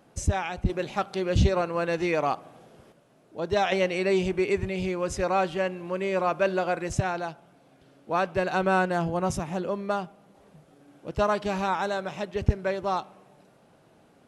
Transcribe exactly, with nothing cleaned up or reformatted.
الساعة بالحق بشيرا ونذيرا وداعيا إليه بإذنه وسراجا منيرا، بلغ الرسالة وأدى الأمانة ونصح الأمة وتركها على محجة بيضاء